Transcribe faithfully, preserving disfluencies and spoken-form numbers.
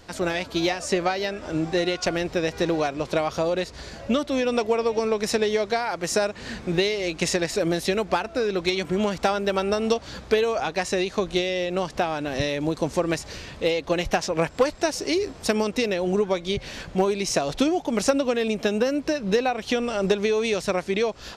Una vez que ya se vayan derechamente de este lugar. Los trabajadores no estuvieron de acuerdo con lo que se leyó acá, a pesar de que se les mencionó parte de lo que ellos mismos estaban demandando, pero acá se dijo que no estaban eh, muy conformes eh, con estas respuestas y se mantiene un grupo aquí movilizado. Estuvimos conversando con el intendente de la región del Biobío, se refirió